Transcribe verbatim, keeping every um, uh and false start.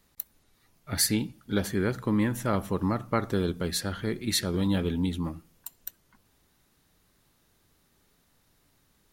Así, la ciudad comienza a formar parte del paisaje y se adueña del mismo.